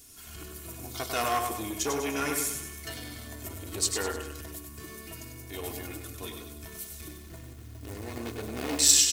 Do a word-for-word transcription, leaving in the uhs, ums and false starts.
We'll cut that off with a utility knife and discard the old unit completely. We want to make a nice